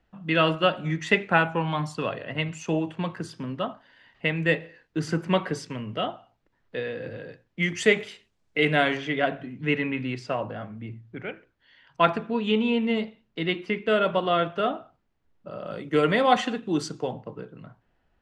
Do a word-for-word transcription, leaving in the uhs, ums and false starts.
biraz da yüksek performansı var. Yani hem soğutma kısmında hem de ısıtma kısmında e, yüksek enerji yani verimliliği sağlayan bir ürün. Artık bu yeni yeni elektrikli arabalarda e, görmeye başladık bu ısı pompalarını.